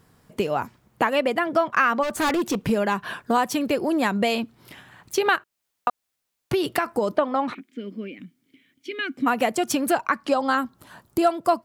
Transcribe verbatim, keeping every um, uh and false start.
对啊，大家袂当讲啊，无差你一票啦，赖清德阮也买。即马比甲国党拢合作伙啊，即马看起来足清楚阿强啊，中国